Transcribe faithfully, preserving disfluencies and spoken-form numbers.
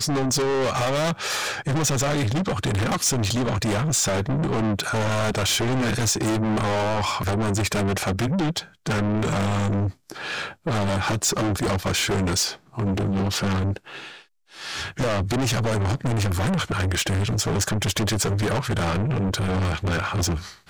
und so, aber ich muss ja sagen, ich liebe auch den Herbst und ich liebe auch die Jahreszeiten und äh, das Schöne ist eben auch, wenn man sich damit verbindet, dann ähm, äh, hat es irgendwie auch was Schönes und insofern ja, bin ich aber überhaupt noch nicht auf Weihnachten eingestellt und so, das kommt, das steht jetzt irgendwie auch wieder an und äh, naja, also